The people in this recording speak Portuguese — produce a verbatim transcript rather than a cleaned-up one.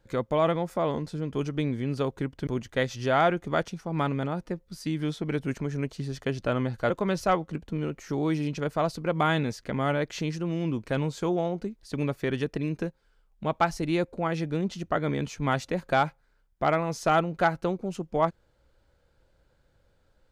Aqui é o Paulo Aragão falando, sejam todos bem-vindos ao Cripto Podcast diário, que vai te informar no menor tempo possível sobre as últimas notícias que agitaram no mercado. Para começar o Cripto Minutos de hoje, a gente vai falar sobre a Binance, que é a maior exchange do mundo, que anunciou ontem, segunda-feira, dia trinta, uma parceria com a gigante de pagamentos Mastercard para lançar um cartão com suporte